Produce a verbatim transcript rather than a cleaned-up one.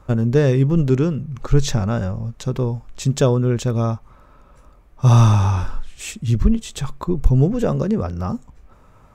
하는데 이분들은 그렇지 않아요. 저도 진짜 오늘 제가 아 이분이 진짜 그 법무부 장관이 맞나?